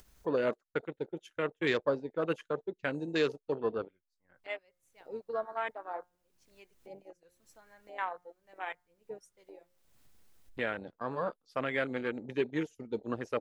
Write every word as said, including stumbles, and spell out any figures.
Kolay artık takır takır çıkartıyor. Yapay zeka da çıkartıyor. Kendin de yazıp da bulabilirsin yani. Evet. Yani uygulamalar da var bunun için. Yediklerini yazıyorsun. Sana ne aldığını, ne verdiğini gösteriyor. Yani ama sana gelmelerini bir de bir sürü de bunu hesap